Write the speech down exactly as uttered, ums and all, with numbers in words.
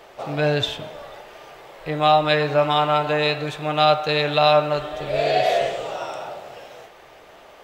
बेश इमाम ज़माना दे दुश्मनाते लानत बेश